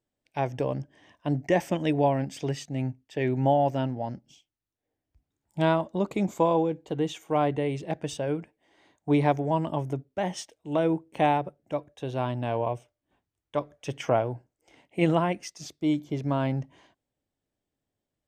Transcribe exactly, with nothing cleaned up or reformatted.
I've done, and definitely warrants listening to more than once. Now, looking forward to this Friday's episode, we have one of the best low-carb doctors I know of, Doctor Tro. He likes to speak his mind